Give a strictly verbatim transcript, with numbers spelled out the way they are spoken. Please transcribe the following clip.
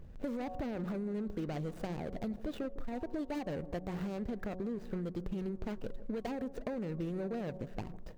His left arm hung limply by his side, and Fisher privately gathered that the hand had got loose from the detaining pocket without its owner being aware of the fact.